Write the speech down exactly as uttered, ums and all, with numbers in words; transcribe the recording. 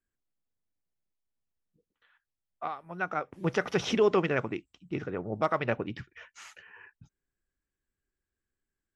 あ、もうなんか、むちゃくちゃ素人みたいなこと言っていいですかね。もうバカみたいなこと言ってる。